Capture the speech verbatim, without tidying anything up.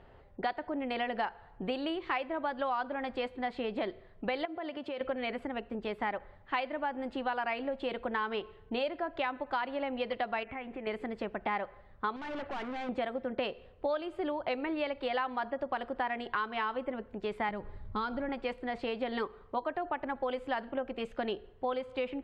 గత కొన్ని నెలలుగా ఢిల్లీ, హైదరాబాద్లో ఆందోళన చేస్తున్న షేజల్ బెల్లంపల్లికి చేరుకుని నిరసన వ్యక్తం చేశారు. హైదరాబాద్ నుంచి ఇవాళ రైల్లో చేరుకున్న ఆమె నేరుగా క్యాంపు కార్యాలయం ఎదుట బైఠాయించి నిరసన చేపట్టారు. అమ్మాయిలకు అన్యాయం జరుగుతుంటే పోలీసులు ఎమ్మెల్యేలకు ఎలా మద్దతు పలుకుతారని ఆమె ఆవేదన వ్యక్తం చేశారు. ఆందోళన చేస్తున్న షేజల్ను ఒకటో పట్టణ పోలీసులు అదుపులోకి తీసుకుని పోలీస్ స్టేషన్